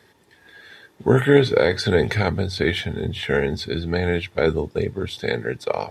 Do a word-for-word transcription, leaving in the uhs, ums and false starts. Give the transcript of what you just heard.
Workers' accident compensation insurance is managed by the Labour Standards Office.